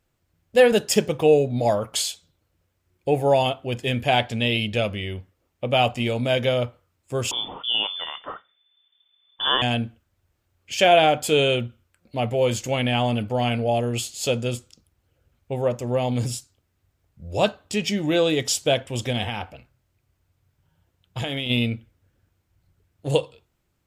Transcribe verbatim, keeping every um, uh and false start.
they're the typical marks over on with Impact and A E W about the Omega versus. And shout out to my boys Dwayne Allen and Brian Waters, said this over at the Realm is, what did you really expect was going to happen? I mean, look,